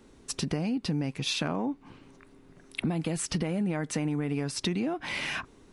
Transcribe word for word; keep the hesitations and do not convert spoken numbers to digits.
today to make a show. My guest today in the Art Zany Radio studio